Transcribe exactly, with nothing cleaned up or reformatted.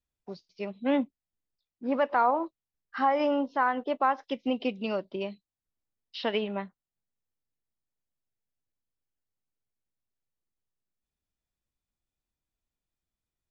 पूछती हूँ। हम्म ये बताओ, हर इंसान के पास कितनी किडनी होती है शरीर में?